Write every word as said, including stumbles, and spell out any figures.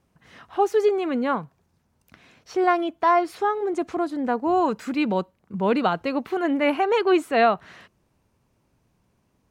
허수진님은요. 신랑이 딸 수학 문제 풀어준다고 둘이 머, 머리 맞대고 푸는데 헤매고 있어요.